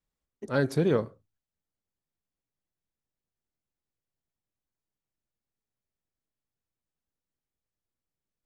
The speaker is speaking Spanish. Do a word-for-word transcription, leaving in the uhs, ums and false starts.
Ah, ¿en serio?